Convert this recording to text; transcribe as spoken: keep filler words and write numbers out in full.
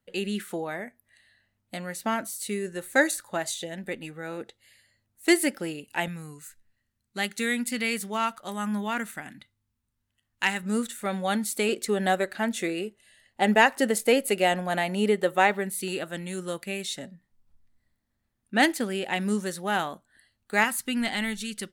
eighty-four. In response to the first question, Brittany wrote, "Physically, I move, like during today's walk along the waterfront. I have moved from one state to another country and back to the States again when I needed the vibrancy of a new location. Mentally, I move as well, grasping the energy to